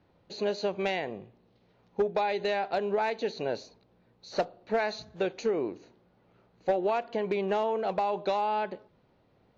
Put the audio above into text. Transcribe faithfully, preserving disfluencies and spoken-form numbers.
righteousness of men, who by their unrighteousness suppress the truth. For what can be known about God